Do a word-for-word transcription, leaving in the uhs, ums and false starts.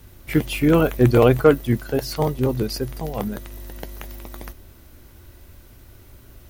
Culture et de récolte du cresson dure de septembre à mai.